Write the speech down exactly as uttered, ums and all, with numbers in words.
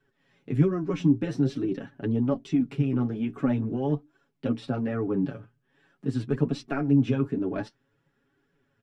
If you're a Russian business leader and you're not too keen on the Ukraine war, don't stand near a window. This has become a standing joke in the West.